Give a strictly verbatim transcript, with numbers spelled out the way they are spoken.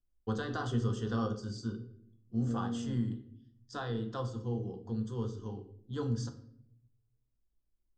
我在大学所学到的知识，无法嗯去在到时候我工作的时候用上。